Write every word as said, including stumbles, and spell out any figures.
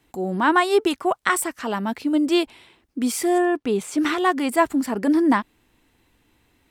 गमामायै बेखौ आसा खालामाखैमोन दि बिसोर बेसिमहालागै जाफुंसारगोन होन्ना।